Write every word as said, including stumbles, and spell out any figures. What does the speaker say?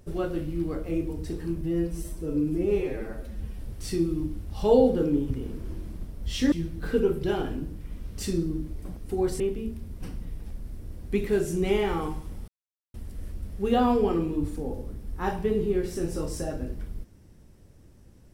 whether you were able to convince the mayor to hold a meeting. Sure, you could have done to force maybe, because now we all want to move forward. I've been here since oh seven.